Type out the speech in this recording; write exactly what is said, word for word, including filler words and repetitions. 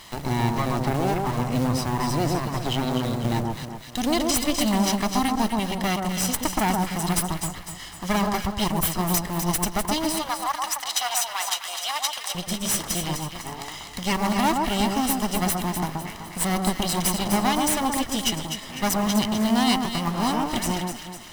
по турниру имел свое развитие на протяжении лет. Турнир действительно уже который год привлекает теннисистов разных возрастов. В рамках первенства Русской области по теннису на кортах встречались и мальчики, и девочки девяти-десяти лет. Герман Граф приехал из Владивостока. Золотой призер соревнований самокритичен. Возможно, именно это помогло ему превзойти